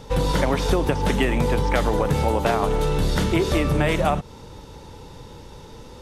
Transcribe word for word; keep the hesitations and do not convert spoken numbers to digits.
and we're still just beginning to discover what it's all about. It is made up